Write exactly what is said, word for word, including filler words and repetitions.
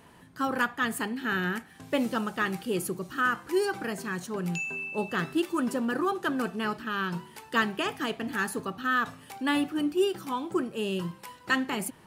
เข้ารับการสรรหาเป็นกรรมการเขตสุขภาพเพื่อประชาชนโอกาสที่คุณจะมาร่วมกำหนดแนวทางการแก้ไขปัญหาสุขภาพในพื้นที่ของคุณเองตั้งแต่